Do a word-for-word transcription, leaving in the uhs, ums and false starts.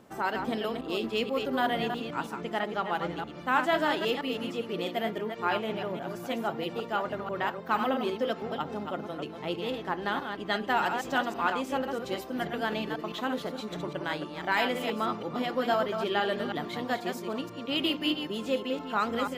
సారథ్యంలో ఏం చేయబోతున్నారనేది ఆసక్తికరంగా మారింది. తాజాగా ఏపీ బీజేపీ నేతలందరూ థాయిలాండ్ లో రహస్యంగా భేటీ కావడం కూడా కమలం ఎత్తులకు అర్థం పడుతుంది. అయితే కన్నా ఇదంతా అధిష్టానం ఆదేశాలతో చేస్తున్నట్టుగానే విపక్షాలు చర్చించుకుంటున్నాయి. రాయలసీమ, ఉభయ గోదావరి జిల్లాలను లక్ష్యంగా చేసుకుని టీడీపీ, బీజేపీ, కాంగ్రెస్